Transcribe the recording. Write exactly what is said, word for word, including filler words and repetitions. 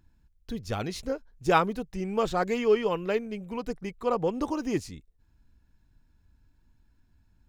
তুই জানিস না যে আমি তো তিন মাস আগেই ওই অনলাইন লিঙ্কগুলোতে ক্লিক করা বন্ধ করে দিয়েছি?